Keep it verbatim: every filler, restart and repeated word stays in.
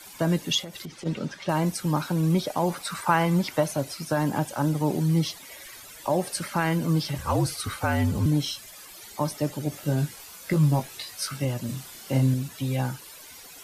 damit beschäftigt sind, uns klein zu machen, nicht aufzufallen, nicht besser zu sein als andere, um nicht aufzufallen, um nicht rauszufallen, um nicht aus der Gruppe gemobbt zu werden, wenn wir